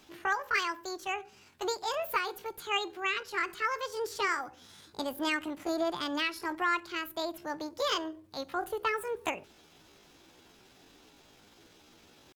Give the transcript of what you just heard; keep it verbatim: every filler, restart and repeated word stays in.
profile feature for the Insights with Terry Bradshaw television show. It is now completed and national broadcast dates will begin April two thousand thirteen.